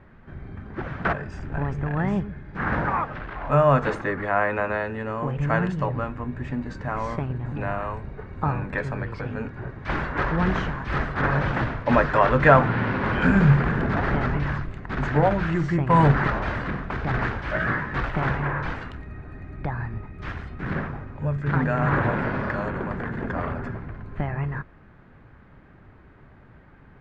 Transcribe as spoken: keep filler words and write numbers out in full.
Nice, nice, nice. Away. Well, I'll just stay behind and then, you know, Waiting try to stop you. them from pushing this tower now and get some equipment. One shot. Oh my god, look out! What's wrong with you people? Done. Done. Oh my freaking god, oh my freaking god, oh my freaking god. Fair enough.